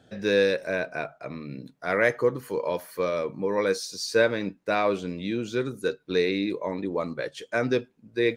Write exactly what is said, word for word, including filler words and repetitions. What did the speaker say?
the uh, um, a record for of uh, more or less seven thousand users that play only one batch, and the the